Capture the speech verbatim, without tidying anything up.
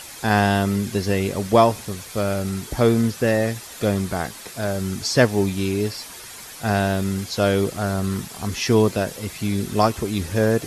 Um, there's a, a wealth of um, poems there going back um, several years. Um, so um, I'm sure that if you liked what you heard,